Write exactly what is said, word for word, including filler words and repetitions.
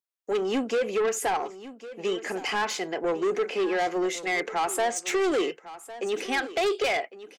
When you give yourself the compassion that will lubricate your evolutionary process, truly, and you can't fake it,